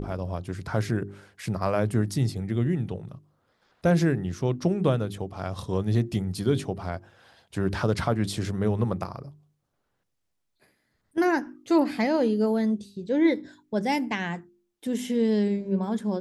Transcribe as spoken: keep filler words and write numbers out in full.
牌的话，就是它是是拿来就是进行这个运动的。但是你说中端的球拍和那些顶级的球拍，就是它的差距其实没有那么大的。那就还有一个问题，就是我在打就是羽毛球